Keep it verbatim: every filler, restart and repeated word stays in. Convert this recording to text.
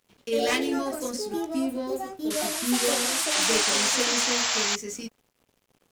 el ánimo constructivo, positivo, de consenso que necesita